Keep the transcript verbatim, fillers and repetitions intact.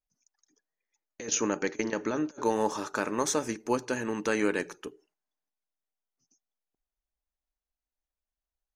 Es una pequeña planta con hojas carnosas dispuestas en un tallo erecto.